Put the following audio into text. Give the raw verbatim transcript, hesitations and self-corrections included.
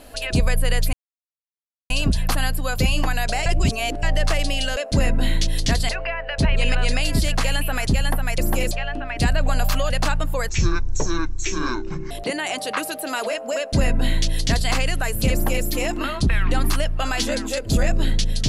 Give her to the team, turn her to a fiend, run her back. You ain't got to pay me, look whip. That's you got to pay me. Your, your main chick yelling, somebody yelling, somebody skip. Got her on the floor, they popping for a tip, tip, tip. Then I introduce her to my whip, whip, whip. Dodging haters like skip, skip, skip. Don't slip on my drip, drip, drip.